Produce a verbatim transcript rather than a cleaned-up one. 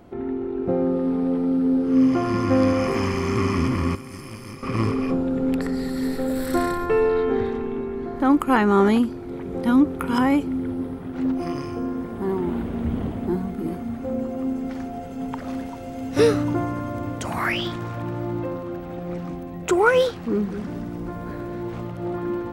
Don't cry, Mommy. Don't cry. I don't want to. Dory. Dory? Mm-hmm.